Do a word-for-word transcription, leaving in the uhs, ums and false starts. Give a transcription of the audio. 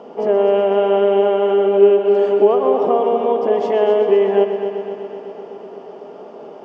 وأخر متشابهات